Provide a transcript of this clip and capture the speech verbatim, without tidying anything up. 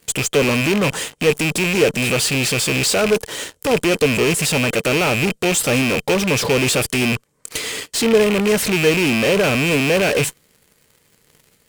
στο Λονδίνο για την κηδεία της βασίλισσας Ελισάβετ, τα οποία τον βοήθησαν να καταλάβει πώς θα είναι ο κόσμος χωρίς αυτήν. Σήμερα είναι μια θλιβερή ημέρα, μια ημέρα ευ...